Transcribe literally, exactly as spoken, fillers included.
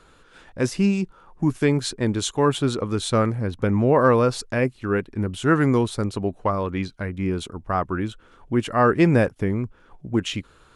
As he who thinks and discourses of the Son has been more or less accurate in observing those sensible qualities, ideas, or properties which are in that thing which he